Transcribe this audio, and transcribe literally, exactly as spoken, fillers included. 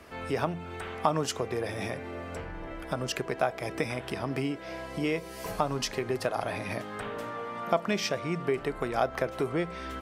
ये हम अनुज को दे रहे हैं। अनुज के पिता कहते हैं कि हम भी ये अनुज के लिए चला रहे हैं। अपने शहीद बेटे को याद करते हुए